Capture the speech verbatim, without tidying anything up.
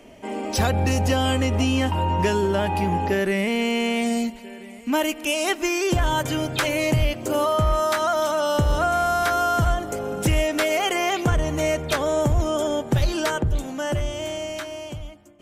छड़ जान दिया गल्ला क्यों करें, मर के भी आजू तेरे को